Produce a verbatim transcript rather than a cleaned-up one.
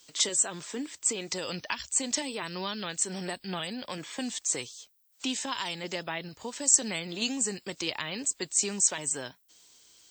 Matches am fünfzehnten und achtzehnten Januar neunzehnhundertneunundfünfzig. Die Vereine der beiden professionellen Ligen sind mit D eins bzw.